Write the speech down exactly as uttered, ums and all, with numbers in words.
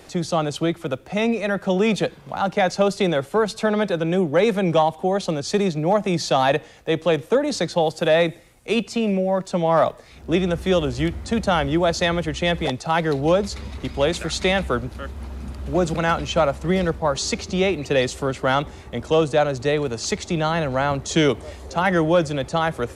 Tucson this week for the Ping Intercollegiate. Wildcats hosting their first tournament at the new Raven Golf Course on the city's northeast side. They played thirty-six holes today, eighteen more tomorrow. Leading the field is two-time U S amateur champion Tiger Woods. He plays for Stanford. Woods went out and shot a three under par sixty-eight in today's first round and closed out his day with a sixty-nine in round two. Tiger Woods in a tie for